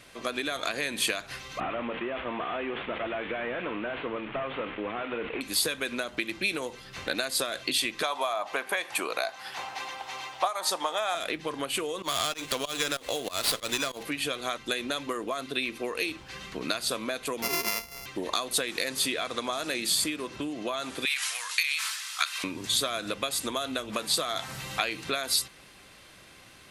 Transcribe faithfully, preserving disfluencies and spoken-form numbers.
ang kanilang ahensya para matiyak ang maayos na kalagayan ng nasa one thousand two hundred eighty-seven na Pilipino na nasa Ishikawa Prefecture. Para sa mga impormasyon, maaaring tawagan ng O W A sa kanilang official hotline number one three four eight kung nasa Metro Manila. Kung outside N C R naman ay zero two one three four eight at sa labas naman ng bansa ay plus